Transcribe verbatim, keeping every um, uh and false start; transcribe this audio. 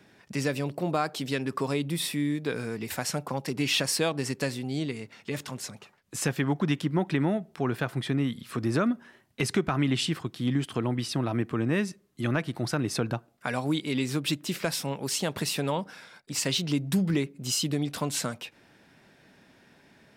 Des avions de combat qui viennent de Corée du Sud, euh, les F A cinquante, et des chasseurs des États-Unis, les, les F trente-cinq. Ça fait beaucoup d'équipements, Clément. Pour le faire fonctionner, il faut des hommes. Est-ce que parmi les chiffres qui illustrent l'ambition de l'armée polonaise, il y en a qui concernent les soldats ? Alors oui, et les objectifs là sont aussi impressionnants. Il s'agit de les doubler d'ici deux mille trente-cinq.